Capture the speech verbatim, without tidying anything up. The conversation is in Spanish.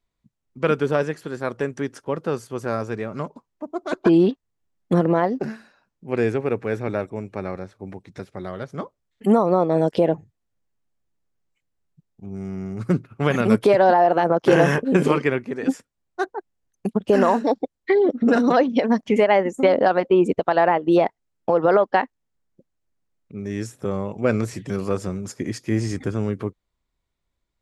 Pero tú sabes expresarte en tweets cortos, o sea, sería, ¿no? Sí, normal. Por eso, pero puedes hablar con palabras, con poquitas palabras, ¿no? No, no, no, no quiero. Mm, bueno, No no quiero, quiero. la verdad, no quiero. Es porque no quieres. ¿Por qué no? No, yo no quisiera decir solamente diecisiete palabras al día. Me vuelvo loca. Listo. Bueno, sí tienes razón. Es que, es que diecisiete son muy pocos.